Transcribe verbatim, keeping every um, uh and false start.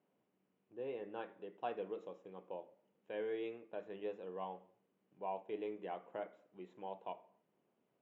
day and night they ply the roads of Singapore ferrying passengers around while filling their cabs with small talk